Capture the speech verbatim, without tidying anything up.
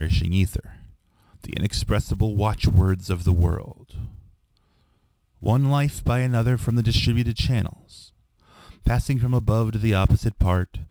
nourishing ether, the inexpressible watchwords of the world. One life by another from the distributed channels, passing from above to the opposite part,